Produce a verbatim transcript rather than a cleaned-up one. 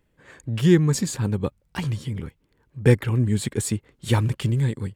Game ꯑꯁꯤ ꯁꯥꯟꯅꯕ ꯑꯩꯅ ꯌꯦꯡꯂꯣꯏ꯫ ꯕꯦꯛꯒ꯭ꯔꯥꯎꯟ ꯃ꯭ꯌꯨꯖꯤꯛ ꯑꯁꯤ ꯌꯥꯝꯅ ꯀꯤꯅꯤꯡꯉꯥꯏ ꯑꯣꯏ꯫